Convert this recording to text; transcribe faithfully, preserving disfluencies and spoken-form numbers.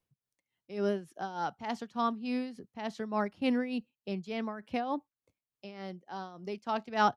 It was uh, Pastor Tom Hughes, Pastor Mark Henry, and Jan Markell. And um, they talked about